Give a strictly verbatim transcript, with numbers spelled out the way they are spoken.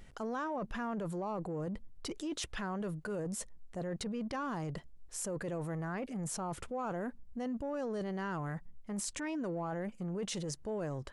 Allow a pound of logwood to each pound of goods that are to be dyed. Soak it overnight in soft water, then boil it an hour, and strain the water in which it is boiled.